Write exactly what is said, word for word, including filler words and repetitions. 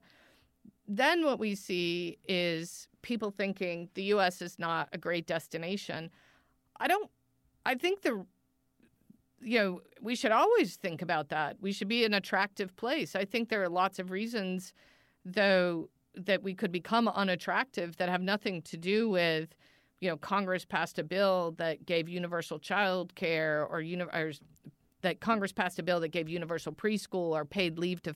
Then what we see is people thinking the U S is not a great destination. I don't, I think the, you know, we should always think about that. We should be an attractive place. I think there are lots of reasons, though, that we could become unattractive that have nothing to do with, you know, Congress passed a bill that gave universal child care or, uni- or that Congress passed a bill that gave universal preschool or paid leave to